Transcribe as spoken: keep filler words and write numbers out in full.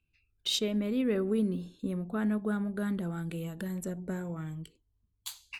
Tushemerirwe Winnie ye mukwano gwa muganda wange eyaganza bba wange.